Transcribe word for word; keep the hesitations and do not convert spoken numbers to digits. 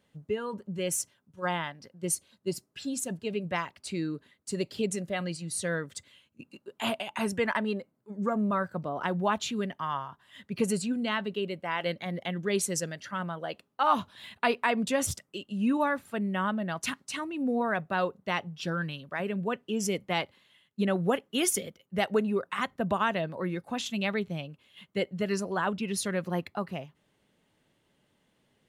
build this brand, this this piece of giving back to to the kids and families you served has been, I mean, remarkable. I watch you in awe because as you navigated that and and, and racism and trauma, like, oh, I, I'm just, you are phenomenal. T- tell me more about that journey, right? And what is it that, you know, what is it that when you're at the bottom or you're questioning everything that that has allowed you to sort of like, okay,